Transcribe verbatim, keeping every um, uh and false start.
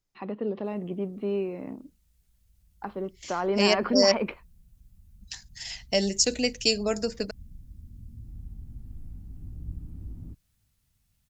الحاجات اللي طلعت جديد دي قفلت هي علينا كل حاجة. الشوكليت كيك برضو بتبقى